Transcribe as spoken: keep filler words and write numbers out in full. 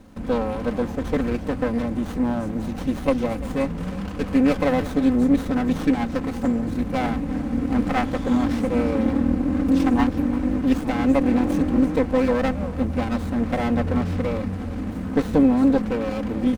Rodolfo Cervetto, che è un grandissimo musicista jazz, e quindi attraverso di lui mi sono avvicinato a questa musica, ho imparato a conoscere, diciamo, anche gli standard innanzitutto, e poi ora pian piano sto imparando a conoscere questo mondo che è bellissimo.